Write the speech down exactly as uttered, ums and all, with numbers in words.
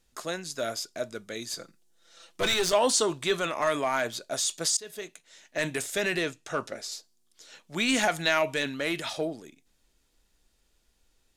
cleansed us at the basin. But he has also given our lives a specific and definitive purpose. We have now been made holy.